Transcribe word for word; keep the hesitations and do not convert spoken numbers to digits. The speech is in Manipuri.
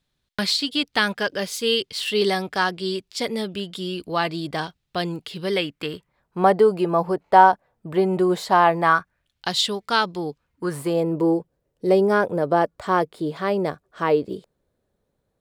ꯃꯁꯤꯒꯤ ꯇꯥꯡꯀꯛ ꯑꯁꯤ ꯁ꯭ꯔꯤꯂꯪꯀꯥꯒꯤ ꯆꯠꯅꯕꯤꯒꯤ ꯋꯥꯔꯤꯗ ꯄꯟꯈꯤꯕ ꯂꯩꯇꯦ, ꯃꯗꯨꯒꯤ ꯃꯍꯨꯠꯇ ꯕꯤꯟꯗꯨꯁꯥꯔꯅ ꯑꯁꯣꯀꯥꯕꯨ ꯎꯖꯖꯦꯟꯕꯨ ꯂꯩꯉꯥꯛꯅꯕ ꯊꯥꯈꯤ ꯍꯥꯏꯅ ꯍꯥꯏꯔꯤ꯫